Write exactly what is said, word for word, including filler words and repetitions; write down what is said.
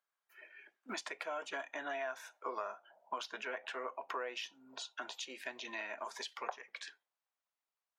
Mister Khaja Inayat Ullah was the Director of Operations and Chief Engineer of this project.